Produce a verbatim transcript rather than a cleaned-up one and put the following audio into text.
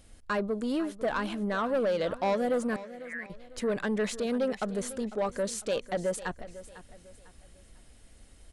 I believe that I have now related all that is necessary to an understanding of the sleepwalker's state at this epoch.